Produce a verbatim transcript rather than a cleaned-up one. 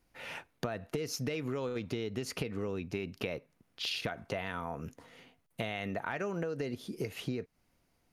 But this, they really did, this kid really did get shut down. And I don't know that he, if he